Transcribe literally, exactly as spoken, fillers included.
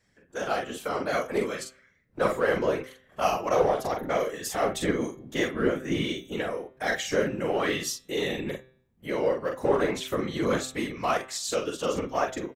that I just found out. Anyways, enough rambling. Uh, what I want to talk about is how to get rid of the, you know, extra noise in your recordings from U S B mics. So this doesn't apply to